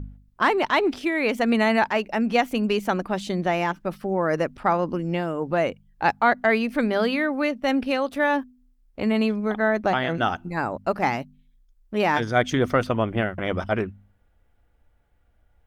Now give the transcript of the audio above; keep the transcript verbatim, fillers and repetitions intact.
I'm I'm curious. I mean, I, I I'm guessing based on the questions I asked before that probably no, but uh, are are you familiar with M K Ultra in any regard? Like, I am not. No. Okay. Yeah. It's actually the first time I'm hearing about it.